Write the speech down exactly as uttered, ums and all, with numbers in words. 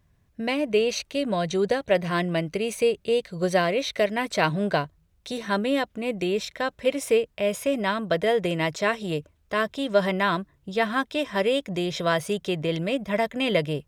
मैं देश के मौजूदा प्रधानमंत्री से एक गुजारिश करना चाहूँगा कि हमें अपने देश का फिर से ऐसे नाम बदल देना चाहिए ताकि वह नाम यहाँ के हरेक देशवासी के दिल में धड़कने लगे।